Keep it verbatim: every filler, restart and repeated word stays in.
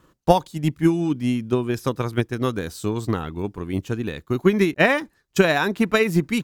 pochi di più di dove sto trasmettendo adesso, Osnago, provincia di Lecco, e quindi eh? Cioè anche i paesi piccoli